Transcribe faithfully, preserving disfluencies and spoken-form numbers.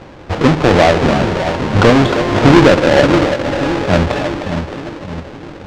improviser goes through that area and